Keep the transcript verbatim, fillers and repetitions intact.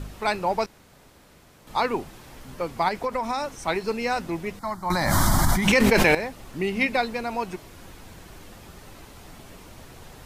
প্ৰায় ন বজা আৰু বাইকত অহা চাৰিজনীয়া দুৰ্বৃত্তৰ দলে ক্ৰিকেট বেটেৰে মিহিৰ ডালমিয়া নামৰ